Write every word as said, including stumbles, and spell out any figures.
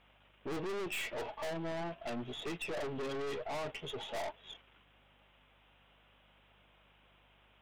The village of Kalmar and the city of Derry are to the south.